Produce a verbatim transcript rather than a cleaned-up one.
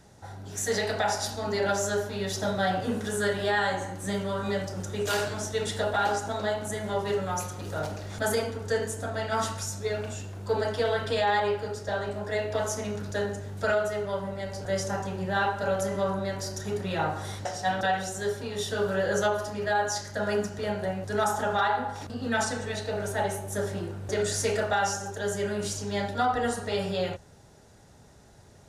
e que seja capaz de responder aos desafios também empresariais e de desenvolvimento do território, não seremos capazes também de desenvolver o nosso território. Mas é importante também nós percebermos como aquela que é a área que eu tutelo em concreto pode ser importante para o desenvolvimento desta atividade, para o desenvolvimento territorial. Já há vários desafios sobre as oportunidades que também dependem do nosso trabalho e nós temos mesmo que abraçar esse desafio. Temos que ser capazes de trazer um investimento não apenas do P R R,